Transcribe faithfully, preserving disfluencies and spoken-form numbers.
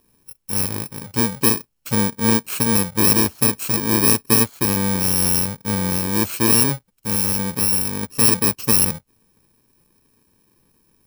uh, did get to meet some of the other folks that we work with in, uh, in U C M, and uh, had a good time.